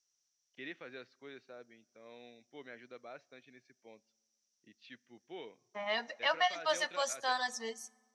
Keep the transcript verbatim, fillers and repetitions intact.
querer fazer as coisas, sabe? Então, pô, me ajuda bastante nesse ponto. E tipo, pô... É, eu, eu vejo você outra, postando até... às vezes.